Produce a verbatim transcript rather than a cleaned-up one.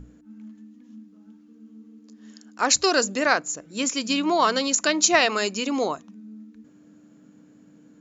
А что разбираться, если дерьмо, оно нескончаемое дерьмо.